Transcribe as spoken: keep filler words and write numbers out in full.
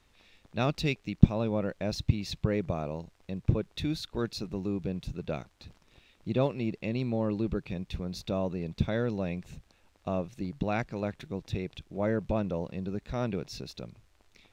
Now take the Polywater S P spray bottle and put two squirts of the lube into the duct. You don't need any more lubricant to install the entire length of the black electrical taped wire bundle into the conduit system.